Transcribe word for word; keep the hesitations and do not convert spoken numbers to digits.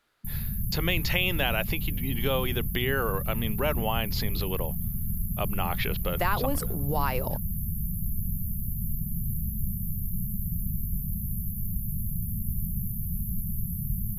to maintain that, I think you'd, you'd go either beer or, I mean, red wine seems a little obnoxious, but that was wild.